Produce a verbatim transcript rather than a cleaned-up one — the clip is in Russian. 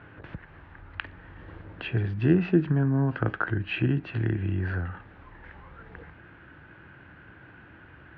Через десять минут отключи телевизор.